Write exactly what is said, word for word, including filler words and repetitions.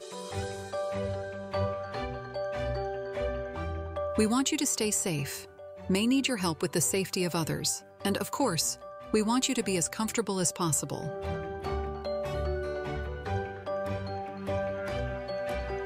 We want you to stay safe, may need your help with the safety of others, and of course, we want you to be as comfortable as possible.